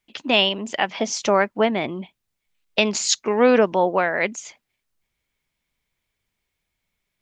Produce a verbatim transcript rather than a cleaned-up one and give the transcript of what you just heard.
Names of historic women. Inscrutable words.